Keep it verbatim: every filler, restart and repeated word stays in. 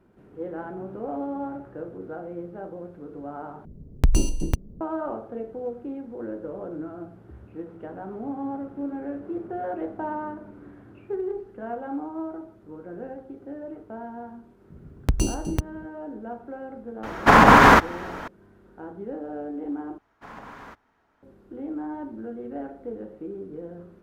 E l'anno d'or que vous avez à votre doigt, votre époux qui vous le donne, jusqu'à la mort vous ne le quitterez pas, jusqu'à la mort vous ne le quitterez pas. Adieu la fleur de la vie, adieu les meubles, les meubles, liberté de fille.